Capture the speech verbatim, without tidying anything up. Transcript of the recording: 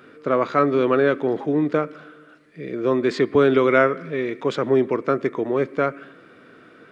trabajando de manera conjunta, eh, donde se pueden lograr eh, cosas muy importantes como esta,